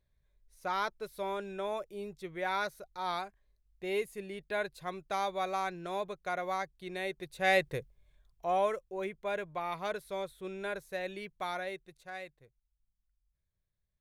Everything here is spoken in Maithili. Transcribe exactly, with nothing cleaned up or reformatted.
सात सँ नओ इञ्च व्यास आ तेइस लीटर क्षमतावला नव करवा कीनैत छथि आओर ओहिपर बाहरसँ सुन्नर शैली पारैत छथि।